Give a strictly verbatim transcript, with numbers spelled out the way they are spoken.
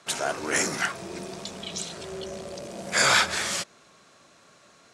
That ring.